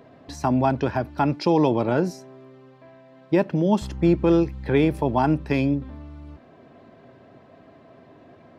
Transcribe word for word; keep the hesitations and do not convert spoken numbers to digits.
someone to have control over us. Yet most people crave for one thing,